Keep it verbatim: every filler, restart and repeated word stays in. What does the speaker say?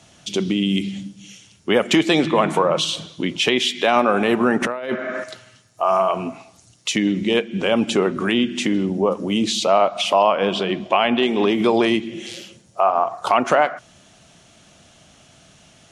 to be, we have two things going for us. We chase down our neighboring tribe um, to get them to agree to what we saw, saw as a binding legally uh, contract.